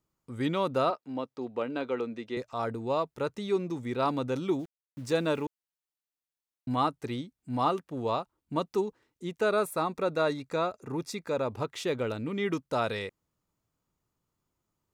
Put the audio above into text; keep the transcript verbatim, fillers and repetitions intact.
ವಿನೋದ ಮತ್ತು ಬಣ್ಣಗಳೊಂದಿಗೆ ಆಡುವ ಪ್ರತಿಯೊಂದು ವಿರಾಮದಲ್ಲೂ ಜನರು ಮಾತ್ರಿ, ಮಾಲ್ಪುವಾ ಮತ್ತು ಇತರ ಸಾಂಪ್ರದಾಯಿಕ ರುಚಿಕರ ಭಕ್ಷ್ಯಗಳನ್ನು ನೀಡುತ್ತಾರೆ.